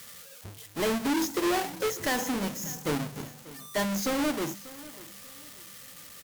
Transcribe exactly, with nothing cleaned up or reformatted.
La industria es casi inexistente, tan solo desde